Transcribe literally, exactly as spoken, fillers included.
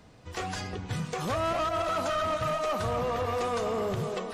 हो